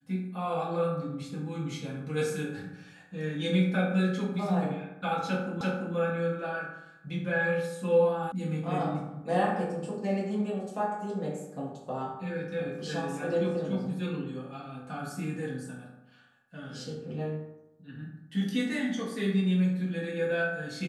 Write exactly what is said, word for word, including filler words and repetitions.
Aa Allah'ım dedim işte buymuş yani burası. E, yemek tatları çok bizim gibi. Harika. Salça kullanıyorlar, biber, soğan Aa, yemeklerin içinde. merak ettim. Çok denediğim bir mutfak değil Meksika mutfağı. Evet Bir evet, e, şans yani çok verebilirim o çok zaman. güzel oluyor. Aa, tavsiye ederim sana. Ee, Teşekkürler. hı hı. Türkiye'de en çok sevdiğin yemek türleri ya da e, şey